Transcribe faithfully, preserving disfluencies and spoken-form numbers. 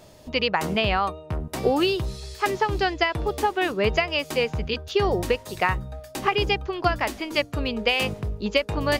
들이 많네요. 오 위 삼성전자 포터블 외장 에스에스디 티오 오백 기가 파리 제품과 같은 제품인데 이 제품은